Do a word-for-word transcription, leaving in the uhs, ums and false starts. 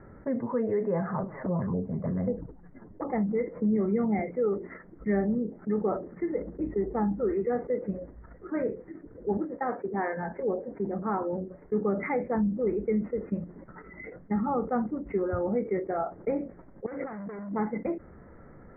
会不会有点好处啊？你觉得呢？我感觉挺有用哎，就人如果就是一直专注一个事情，会我不知道其他人啊，就我自己的话，我如果太专注一件事情，然后专注久了，我会觉得哎，我突然发现哎。